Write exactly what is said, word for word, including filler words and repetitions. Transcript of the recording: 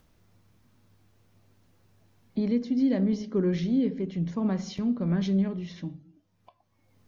Il étudie la musicologie et fait une formation comme ingénieur du son.